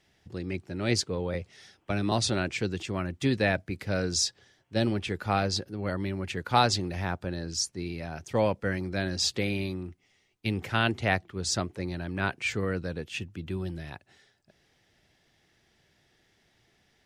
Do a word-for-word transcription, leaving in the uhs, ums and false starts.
make the noise go away. But I'm also not sure that you want to do that, because then what you're causing, I mean, what you're causing to happen is the uh, throw-up bearing then is staying in contact with something, and I'm not sure that it should be doing that.